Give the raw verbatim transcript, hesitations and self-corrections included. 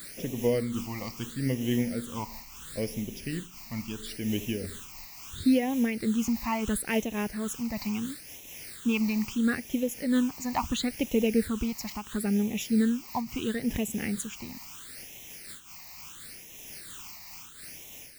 geworden, sowohl aus der Klimabewegung als auch aus dem Betrieb. Und jetzt stehen wir hier. Hier meint in diesem Fall das alte Rathaus in Göttingen. Neben den KlimaaktivistInnen sind auch Beschäftigte der G V B zur Stadtversammlung erschienen, um für ihre Interessen einzustehen.